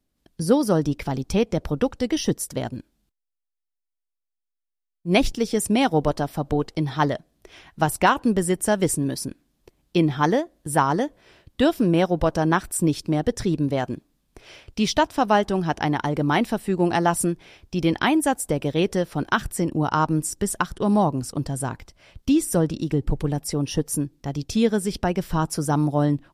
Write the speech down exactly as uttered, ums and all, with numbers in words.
So soll die Qualität der Produkte geschützt werden. Nächtliches Mähroboterverbot in Halle. Was Gartenbesitzer wissen müssen. In Halle, Saale, dürfen Mähroboter nachts nicht mehr betrieben werden. Die Stadtverwaltung hat eine Allgemeinverfügung erlassen, die den Einsatz der Geräte von achtzehn Uhr abends bis acht Uhr morgens untersagt. Dies soll die Igelpopulation schützen, da die Tiere sich bei Gefahr zusammenrollen